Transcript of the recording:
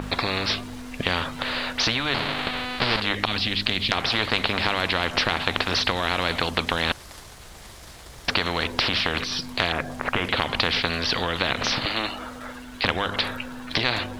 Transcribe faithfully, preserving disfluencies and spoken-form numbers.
Close. Yeah. So you would, you would obviously your skate shop, so you're thinking, how do I drive traffic to the store? How do I build the brand? Give away t-shirts at skate competitions or events. Mm-hmm. And it worked. Yeah.